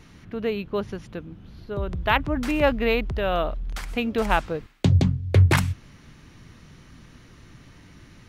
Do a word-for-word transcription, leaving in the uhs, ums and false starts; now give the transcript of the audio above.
to the ecosystem. So that would be a great uh, thing to happen.